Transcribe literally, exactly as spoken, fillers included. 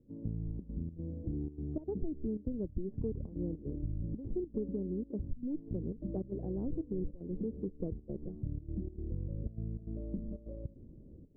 Start off by painting a base coat on your nail. This will give your nail a smooth finish that will allow the nail polishes to set better.